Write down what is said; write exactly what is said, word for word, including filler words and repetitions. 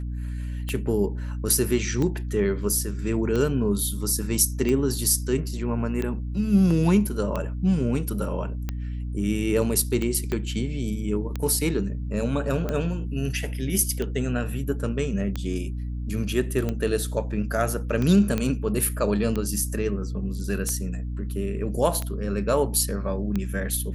Tipo, você vê Júpiter, você vê Uranus, você vê estrelas distantes de uma maneira muito da hora, muito da hora. E é uma experiência que eu tive e eu aconselho, né? É uma, é um, é um, um checklist que eu tenho na vida também, né? De, de um dia ter um telescópio em casa, para mim também poder ficar olhando as estrelas, vamos dizer assim, né? Porque eu gosto, é legal observar o universo